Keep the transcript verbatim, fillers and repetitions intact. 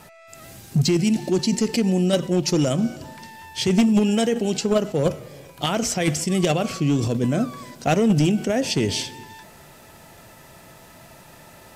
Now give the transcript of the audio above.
যেদিন কোচি থেকে মুন্নার পৌঁছলাম সেদিন মুন্নারে পৌঁছবার পর আর সাইট সিনে যাবার সুযোগ হবে না, কারণ দিন প্রায় শেষ।